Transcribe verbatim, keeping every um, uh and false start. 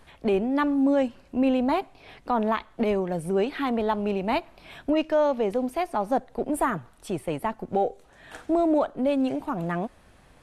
đến năm mươi mi-li-mét, còn lại đều là dưới hai mươi lăm mi-li-mét. Nguy cơ về dông sét gió giật cũng giảm, chỉ xảy ra cục bộ. Mưa muộn nên những khoảng nắng